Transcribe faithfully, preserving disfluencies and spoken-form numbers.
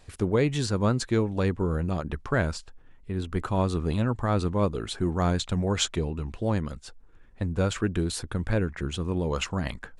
If the wages of unskilled labor are not depressed, it is because of the enterprise of others who rise to more skilled employments, and thus reduce the competitors of the lowest rank.